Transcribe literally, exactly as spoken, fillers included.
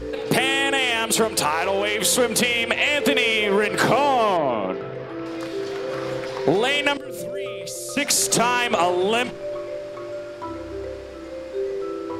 Pan Ams from Tidal Wave Swim Team, Anthony Rincon. Lane number three, six-time Olympic.